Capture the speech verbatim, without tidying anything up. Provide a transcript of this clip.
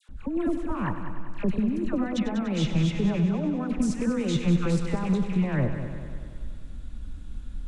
Who would have thought that the youth of our generation should have no more consideration for established merit?